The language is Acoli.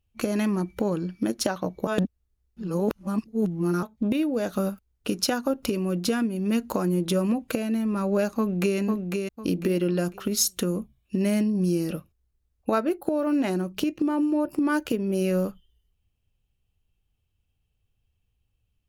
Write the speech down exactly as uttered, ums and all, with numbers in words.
mukene mapol me cako kwan bi weko gicako timo jami me konyo jo mukene ma weko geno i bedo Lakristo nen myero. Wabikuro neno kit mamot ma kimio